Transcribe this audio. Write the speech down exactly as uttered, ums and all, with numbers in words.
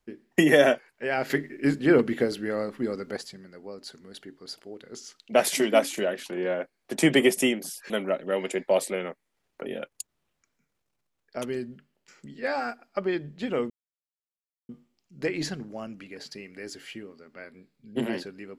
Yeah, Yeah, I think it- you know because we are we are the best team in the world, so most people support us. that's true. That's true. Actually, yeah, the two biggest teams, then Real Madrid, Barcelona. But yeah, I mean, yeah, I mean, you know, there isn't one biggest team. There's a few of them, and hmm United, Liverpool.